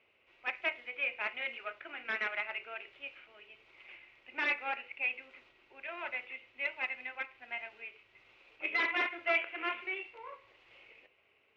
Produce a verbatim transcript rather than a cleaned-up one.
Well, I'd settled the day if I'd known you were coming, man. I would have had a god of cake for you. But my god is kind of would order just now. I don't know what's the matter with. Is that what the best come off me?